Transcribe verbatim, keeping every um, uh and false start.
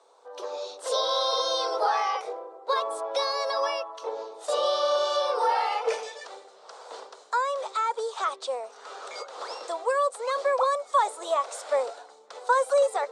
Teamwork, what's gonna work? Teamwork. I'm Abby Hatcher, the world's number one Fuzzly expert. Fuzzlies are